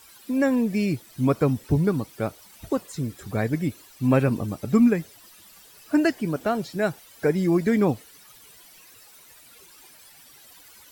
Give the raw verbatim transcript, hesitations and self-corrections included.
ꯅꯪꯗꯤ ꯃꯇꯝ ꯄꯨꯝꯅꯃꯛꯇ ꯄꯣꯠꯁꯤꯡ ꯊꯨꯒꯥꯏꯕꯒꯤ ꯃꯔꯝ ꯑꯃ ꯑꯗꯨꯝ ꯂꯩ꯫ ꯍꯟꯗꯛꯀꯤ ꯃꯇꯥꯡꯁꯤꯅ ꯀꯔꯤ ꯑꯣꯏꯗꯣꯏꯅꯣ?